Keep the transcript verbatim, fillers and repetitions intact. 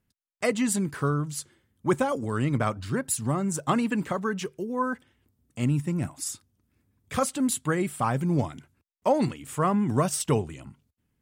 edges and curves, without worrying about drips, runs, uneven coverage, or anything else. Custom Spray five in one. Only from Rust-Oleum.